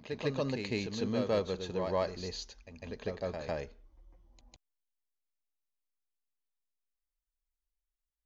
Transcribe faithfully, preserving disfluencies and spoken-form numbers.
Click, click on the key to move over to the right list and click, click OK.